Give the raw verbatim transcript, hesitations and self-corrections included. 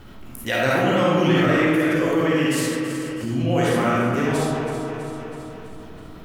Ja, dat vond ik wel moeilijk. Ik vind het ook wel weer iets moois, maar dit was